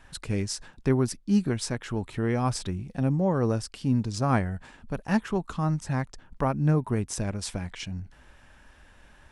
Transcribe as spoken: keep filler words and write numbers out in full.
this case, there was eager sexual curiosity and a more or less keen desire, but actual contact brought no great satisfaction.